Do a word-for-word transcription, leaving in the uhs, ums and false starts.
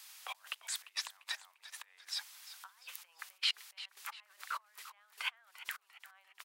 park space downtown these days. I think they should ban private cars downtown between nine and